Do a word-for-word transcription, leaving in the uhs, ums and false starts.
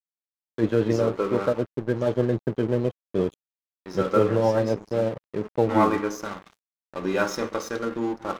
Pois hoje não gostava de ver mais ou menos sempre as mesmas pessoas. Exatamente. Não há essa. Eu não há ligação. Ali há sempre a cena do pá,